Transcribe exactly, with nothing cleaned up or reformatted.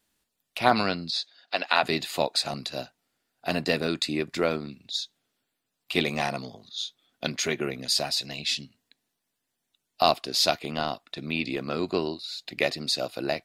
Cameron's an avid fox hunter and a devotee of drones, killing animals and triggering assassination. After sucking up to media moguls to get himself elected,